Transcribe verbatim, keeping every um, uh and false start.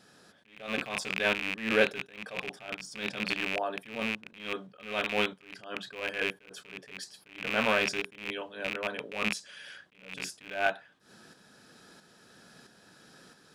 You got on the concept down, you reread the thing a couple times, as many times as you want. If you want to, you know, underline more than three times, go ahead. If that's what it takes for you to memorize it. If you need to only underline it once, you know, just do that.